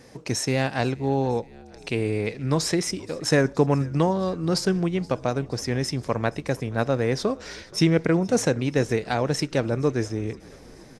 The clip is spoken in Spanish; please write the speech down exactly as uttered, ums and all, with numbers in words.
que sea algo que no sé si, o sea, como no, no estoy muy empapado en cuestiones informáticas ni nada de eso, si me preguntas a mí desde, ahora sí que hablando desde